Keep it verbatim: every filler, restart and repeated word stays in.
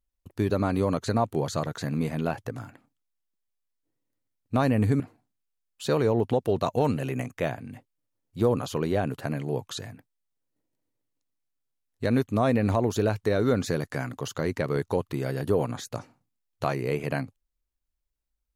pyytämään Joonaksen apua saadakseen miehen lähtemään. Nainen hymy. Se oli ollut lopulta onnellinen käänne. Joonas oli jäänyt hänen luokseen. Ja nyt nainen halusi lähteä yön selkään, koska ikävöi kotia ja Joonasta, tai ei heidän